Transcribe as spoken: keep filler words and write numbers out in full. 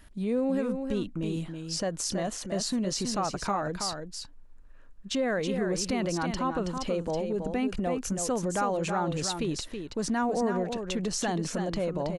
You have you beat, have me, beat me, said Smith, said Smith as soon as he, as soon saw, as he the saw the cards. Jerry, Jerry, who was standing, who was standing on top of the table, table with the banknotes and silver dollars round his feet, feet, was now was ordered, now ordered to descend, to descend from the table. From the